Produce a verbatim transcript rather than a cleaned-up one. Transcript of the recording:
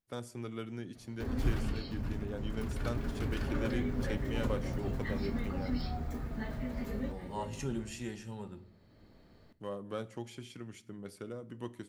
sınırlarını içinde içerisine girdiğini, yani Yunanistan içeridekileri çekmeye başlıyor, o kadar yakın yani. Allah, hiç öyle bir şey yaşamadım. Ben çok şaşırmıştım mesela. Bir bakıyorsun